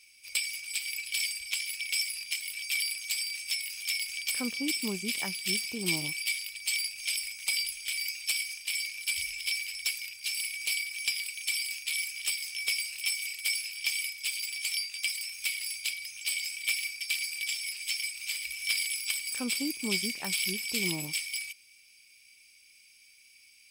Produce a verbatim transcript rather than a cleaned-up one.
Complete Musikarchiv Demo. Complete Musikarchiv Demo.